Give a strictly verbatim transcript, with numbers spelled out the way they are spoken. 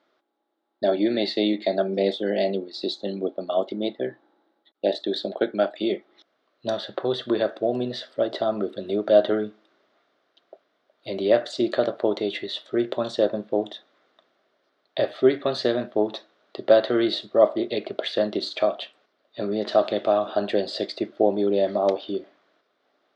Now you may say you cannot measure any resistance with a multimeter. Let's do some quick math here. Now suppose we have four minutes flight time with a new battery, and the F C cutoff voltage is three point seven volts. At three point seven volts, the battery is roughly eighty percent discharged, and we are talking about one hundred sixty-four milliamp hours here.